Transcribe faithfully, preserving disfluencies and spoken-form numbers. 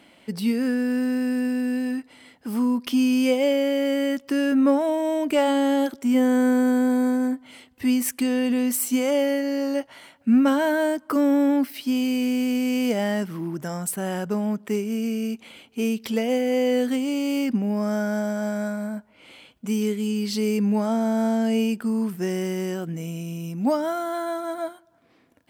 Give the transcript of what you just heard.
Dieu, vous qui êtes mon gardien, puisque le ciel m'a confié à vous dans sa bonté, éclairez-moi, dirigez-moi et gouvernez-moi.